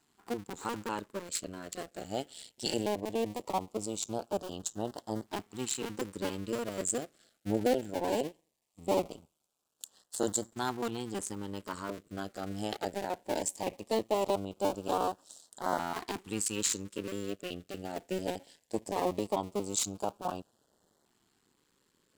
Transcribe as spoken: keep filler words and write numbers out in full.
को बहुत बार क्वेश्चन आ जाता है कि elaborate the compositional arrangement and appreciate the grandeur as a Mughal royal wedding. सो जितना बोलें, जैसे मैंने कहा, उतना कम है। अगर आपको एस्थेटिकल पैरामीटर या एप्रिसिएशन के लिए ये पेंटिंग आती है तो क्राउडी कॉम्पोजिशन का पॉइंट